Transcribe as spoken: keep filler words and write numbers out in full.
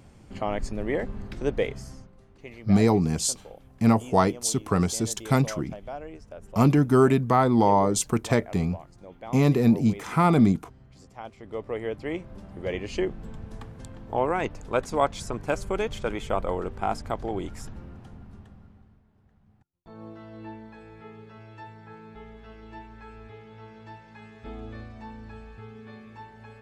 Electronics in the rear for the base. Maleness in a white supremacist country, undergirded by laws protecting and an economy. Just attach your GoPro here at three, you're ready to shoot. All right, let's watch some test footage that we shot over the past couple of weeks.